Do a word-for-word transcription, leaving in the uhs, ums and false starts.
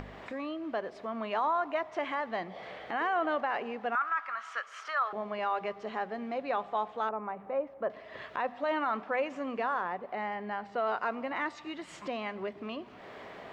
Dream, but it's when we all get to heaven. And I don't know about you, but I'm not going to sit still when we all get to heaven. Maybe I'll fall flat on my face, but I plan on praising God. And uh, so I'm going to ask you to stand with me.